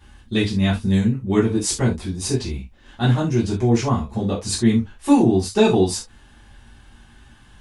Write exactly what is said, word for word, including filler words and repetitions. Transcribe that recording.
Late in the afternoon, word of it spread through the city, and hundreds of bourgeois called up to scream, "Fools! Devils!"